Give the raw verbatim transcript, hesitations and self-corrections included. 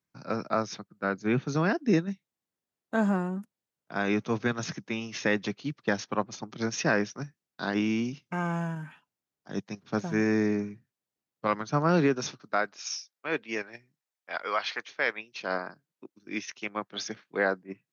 A as faculdades. Eu ia fazer um E A D, né. Aham. Aí eu tô vendo as que têm sede aqui, porque as provas são presenciais, né. Aí Ah, aí tem que tá. fazer pelo menos a maioria das faculdades maioria, né. Eh, eu acho que é diferente a o esquema pra ser E A D.